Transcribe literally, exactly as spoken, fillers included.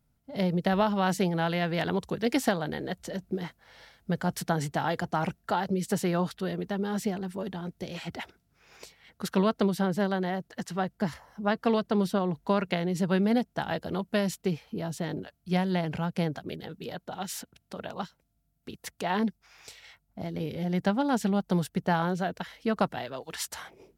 Ei mitään vahvaa signaalia vielä, mutta kuitenkin sellainen, että, että me, me katsotaan sitä aika tarkkaan, että mistä se johtuu ja mitä me asialle voidaan tehdä. Koska luottamus on sellainen, että, että vaikka, vaikka luottamus on ollut korkea, niin se voi menettää aika nopeasti ja sen jälleen rakentaminen vie taas todella pitkään. Eli, eli tavallaan se luottamus pitää ansaita joka päivä uudestaan.